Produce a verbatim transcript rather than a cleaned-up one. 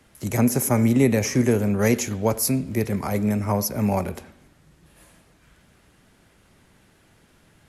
Die ganze Familie der Schülerin Rachel Watson wird im eigenen Haus ermordet.